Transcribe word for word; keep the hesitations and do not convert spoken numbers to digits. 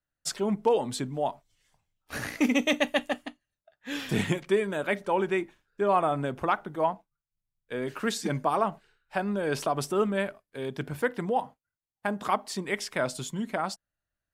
skrive en bog om sit mor. det, det er en uh, rigtig dårlig idé. Det var der en uh, polak, der gjorde. Uh, Christian Baller, han uh, slap afsted med uh, det perfekte mor. Han dræbte sin ekskærestes nye kæreste.